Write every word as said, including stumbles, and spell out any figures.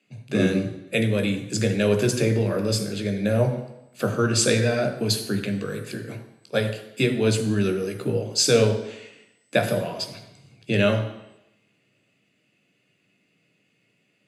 than anybody is going to know at this table or our listeners are going to know. For her to say that was freaking breakthrough. Like, it was really, really cool. So that felt awesome, you know?